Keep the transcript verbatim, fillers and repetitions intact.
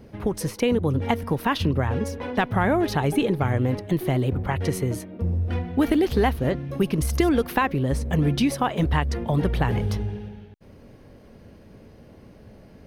support sustainable and ethical fashion brands that prioritize the environment and fair labor practices. With a little effort, we can still look fabulous and reduce our impact on the planet.